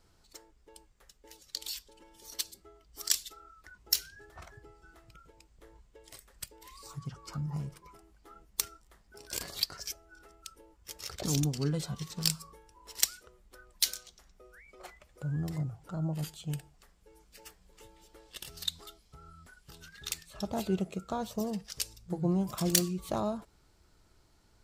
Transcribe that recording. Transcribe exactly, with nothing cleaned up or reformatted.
바지락 장사해야 돼. 그때 엄마 원래 잘했잖아. 먹는 거는 까먹었지. 사다도 이렇게 까서 먹으면 가격이 싸.